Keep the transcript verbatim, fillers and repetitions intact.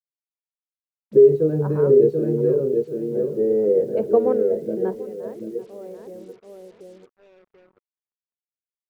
De hecho, no es de, de, hecho, no es de donde soy yo. De, es como de, nacional.